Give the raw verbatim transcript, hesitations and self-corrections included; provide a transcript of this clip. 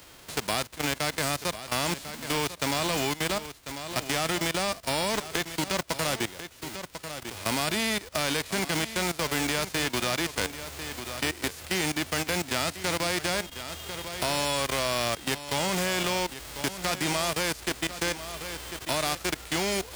से बात की, उन्होंने कहा कि हाँ सर, आम जो इस्तेमाल है वो मिला, हथियार भी मिला और एक शूटर पकड़ा भी गया। हमारी इलेक्शन कमीशन ऑफ इंडिया से गुजारिश है कि इसकी इंडिपेंडेंट जांच करवाई जाए और ये कौन है लोग, किसका दिमाग है इसके पीछे और आखिर क्यों